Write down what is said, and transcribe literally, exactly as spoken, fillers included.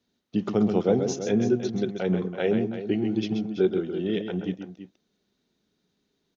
Die Konferenz endet mit einem eindringlichen Plädoyer an die